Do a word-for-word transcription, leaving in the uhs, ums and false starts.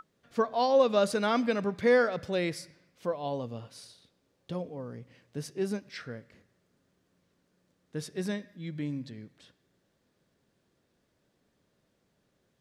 for all of us, and I'm going to prepare a place for all of us. Don't worry. This isn't trick. This isn't you being duped.